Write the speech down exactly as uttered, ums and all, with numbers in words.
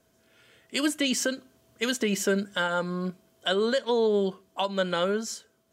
It was decent. It was decent. Um, a little on the nose